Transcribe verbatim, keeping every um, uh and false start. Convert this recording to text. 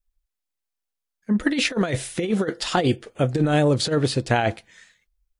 I'm pretty sure my favorite type of denial of service attack